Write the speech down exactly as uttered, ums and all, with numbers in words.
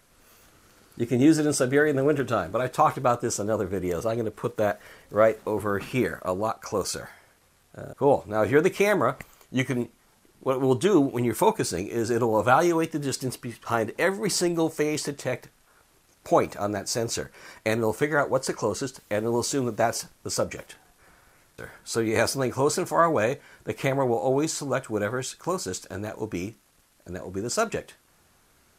You can use it in Siberia in the wintertime, but I've talked about this in other videos. I'm going to put that right over here, a lot closer. Uh, cool. Now, here the camera, you can, what it will do when you're focusing is it'll evaluate the distance behind every single phase detect point on that sensor, and it'll figure out what's the closest, and it'll assume that that's the subject. So you have something close and far away, the camera will always select whatever's closest, and that will be, and that will be the subject.